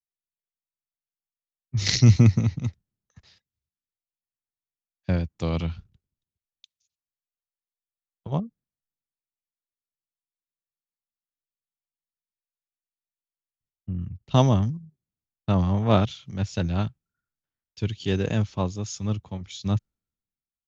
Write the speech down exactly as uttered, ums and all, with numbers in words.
Evet, doğru. Ama Hımm, tamam, tamam var. Mesela Türkiye'de en fazla sınır komşusuna